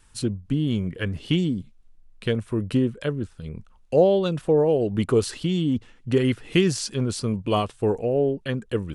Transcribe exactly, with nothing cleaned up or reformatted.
is a being, and he can forgive everything, all and for all, because he gave his innocent blood for all and everything.